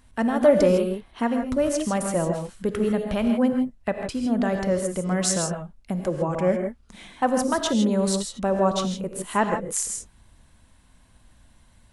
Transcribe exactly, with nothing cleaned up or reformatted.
Another day, having placed myself between a penguin, Aptenodytes demersa, and the water, I was much amused by watching its habits.